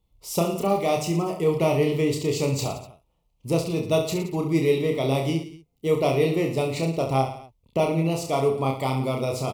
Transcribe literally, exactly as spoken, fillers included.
सन्त्रागाछीमा एउटा railway station छ जसले दक्षिण पूर्वी रेलवेका लागि एउटा रेलवे जङ्क्सन तथा टर्मिनसका रूपमा काम गर्दछ।